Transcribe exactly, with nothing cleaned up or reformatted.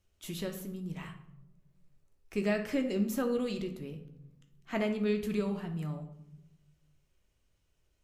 주셨음이니라. 그가 큰 음성으로 이르되 하나님을 두려워하며